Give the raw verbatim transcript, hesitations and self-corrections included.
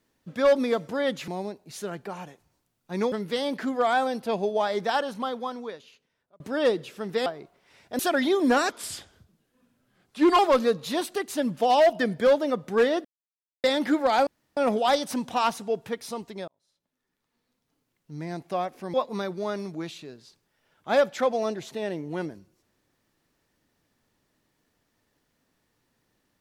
Build me a bridge moment. He said, I got it. I know from Vancouver Island to Hawaii, that is my one wish. A bridge from Hawaii. And I said, are you nuts? Do you know the logistics involved in building a bridge? Vancouver Island and Hawaii, it's impossible. Pick something else. The man thought from what my one wish is. I have trouble understanding women.